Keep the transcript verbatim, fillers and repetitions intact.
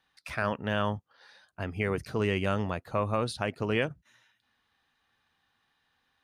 count now. I'm here with Kalia Young, my co-host. Hi, Kalia.